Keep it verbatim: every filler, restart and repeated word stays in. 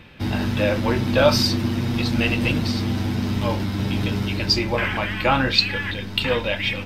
And uh, what it does is many things. Oh, you can you can see one of my gunners got uh, killed actually.